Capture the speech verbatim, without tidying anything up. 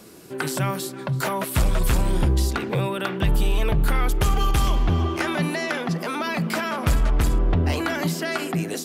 It's sauce, cold, boom, boom. Sleeping with a blicky in a cross, boom, boom, boom. M and M's in my account. Ain't nothing shady.